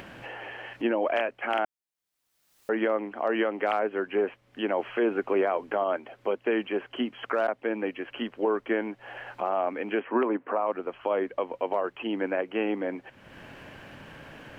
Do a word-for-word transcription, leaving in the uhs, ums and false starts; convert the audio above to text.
you know, at times our young our young guys are just, you know, physically outgunned, but they just keep scrapping, they just keep working, um, and just really proud of the fight of, of our team in that game. And